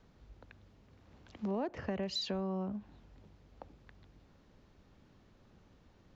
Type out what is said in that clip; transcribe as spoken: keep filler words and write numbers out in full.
вот хорошо